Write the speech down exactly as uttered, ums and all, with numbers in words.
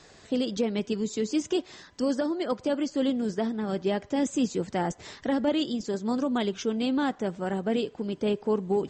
خیلی جمعیتی و سیاسی است که دوازدهم اکتبر سال نوزده نود و یک تأسیس یافته است. رهبری این سازمان را ملک شاه نعمت و رهبری کمیته کار با